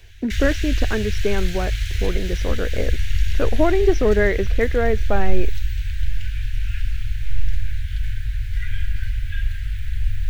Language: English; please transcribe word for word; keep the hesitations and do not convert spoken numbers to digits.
We first need to understand what hoarding disorder is. So hoarding disorder is characterized by